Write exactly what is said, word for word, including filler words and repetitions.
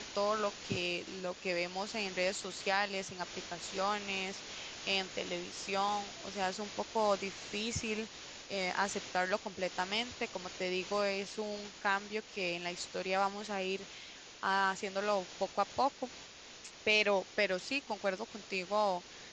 todo lo que, lo que vemos en redes sociales, en aplicaciones, en televisión. O sea, es un poco difícil eh, aceptarlo completamente. Como te digo, es un cambio que en la historia vamos a ir haciéndolo poco a poco, pero, pero sí, concuerdo contigo